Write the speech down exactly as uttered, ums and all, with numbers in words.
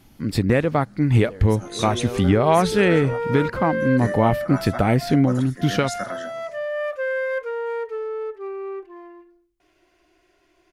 Til Nattevagten her på Radio fire. Også øh, velkommen og god aften til dig, Simone. Du så